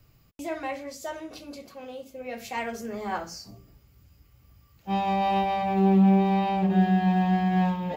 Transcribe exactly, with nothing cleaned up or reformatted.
These are measures seventeen to twenty-three of Shadows in the House.